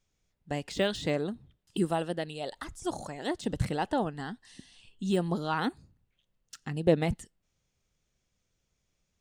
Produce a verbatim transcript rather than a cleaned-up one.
בהקשר של יובל ודניאל, את זוכרת שבתחילת העונה היא אמרה, אני באמת